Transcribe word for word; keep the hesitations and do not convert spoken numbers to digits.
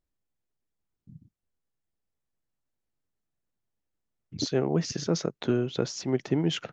C'est, oui, c'est ça, ça te, ça stimule tes muscles.